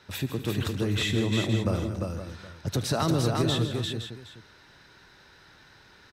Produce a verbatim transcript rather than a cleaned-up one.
הפיק אותו לכדי שיר מעובד. התוצאה מרגשת